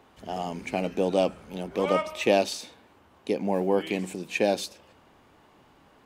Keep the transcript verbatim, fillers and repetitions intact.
Um, trying to build up, you know, build up the chest, get more work in for the chest.